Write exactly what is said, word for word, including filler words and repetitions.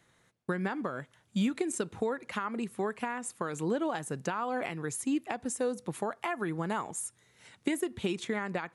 Remember, you can support Comedy Forecast for as little as a dollar and receive episodes before everyone else. Visit patreon.com